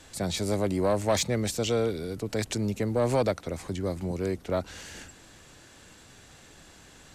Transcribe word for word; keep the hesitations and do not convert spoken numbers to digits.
Ściana się zawaliła. Właśnie myślę, że tutaj czynnikiem była woda, która wchodziła w mury, która